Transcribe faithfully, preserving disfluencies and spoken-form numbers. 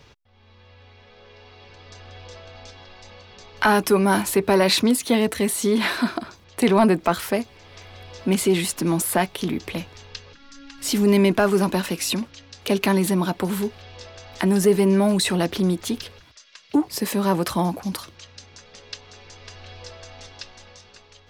Ah Thomas, c'est pas la chemise qui rétrécit. T'es loin d'être parfait. Mais c'est justement ça qui lui plaît. Si vous n'aimez pas vos imperfections, quelqu'un les aimera pour vous, à nos événements ou sur l'appli mythique, où se fera votre rencontre ?